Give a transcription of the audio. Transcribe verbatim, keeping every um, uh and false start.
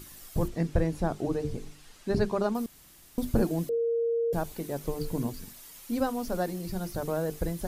por empresa U D G. Les recordamos sus preguntas que ya todos conocen. Y vamos a dar inicio a nuestra rueda de prensa